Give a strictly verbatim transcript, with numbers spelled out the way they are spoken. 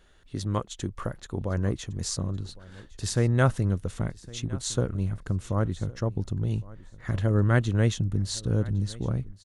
She is much too practical by nature, Miss Sanders, to say nothing of the fact that she would certainly have confided her trouble to me, had her imagination been stirred in this way.